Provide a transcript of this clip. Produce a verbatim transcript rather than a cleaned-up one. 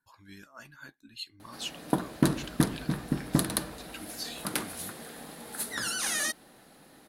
Brauchen wir einheitliche Maßstäbe und stabile Institutionen.